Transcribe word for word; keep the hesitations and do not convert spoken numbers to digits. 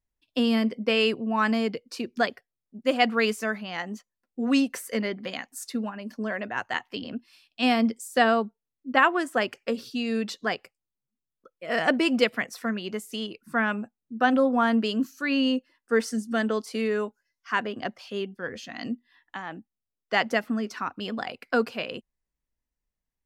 and they wanted to, like, they had raised their hand weeks in advance to wanting to learn about that theme. And so that was like a huge, like a big difference for me to see from bundle one being free versus bundle two having a paid version. Um, that definitely taught me like, okay,